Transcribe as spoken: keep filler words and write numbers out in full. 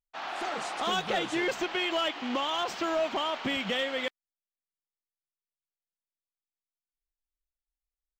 Arcade used to be like master of heartbeat gaming.